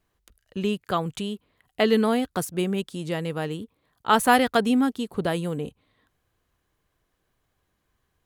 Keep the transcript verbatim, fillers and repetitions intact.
leak county, Illinois قصبے میں کی جانے والی آثار قدیمہ کی کھدائیوں نے